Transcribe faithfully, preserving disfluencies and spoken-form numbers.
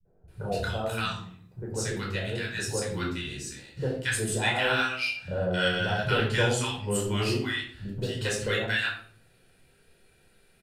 puis comprendre c'est quoi tes mécanismes, c'est quoi tes... Qu'est-ce que tu dégages, euh, dans quelle zone tu vas jouer, puis qu'est-ce qui va être payant.